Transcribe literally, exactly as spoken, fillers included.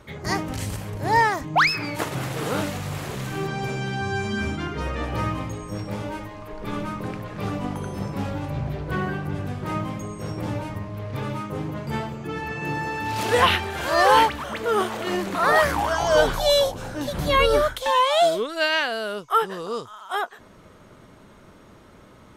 Kiki! Kiki, are you okay? Uh, uh,